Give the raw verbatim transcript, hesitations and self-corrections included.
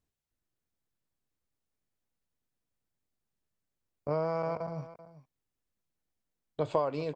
Ah, na farinha.